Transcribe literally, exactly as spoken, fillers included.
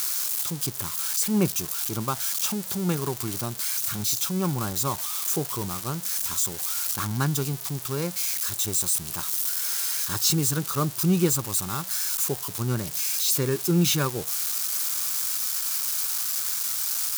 통기타, 생맥주, 이른바 청통맥으로 불리던 당시 청년 문화에서 포크 음악은 다소 낭만적인 풍토에 갇혀 있었습니다. 아침 이슬은 그런 분위기에서 벗어나 포크 본연의 시대를 응시하고